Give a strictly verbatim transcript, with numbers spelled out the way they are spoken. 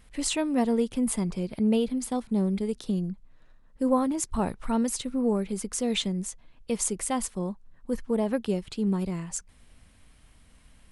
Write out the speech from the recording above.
Tristram readily consented and made himself known to the king, who on his part promised to reward his exertions, if successful, with whatever gift he might ask.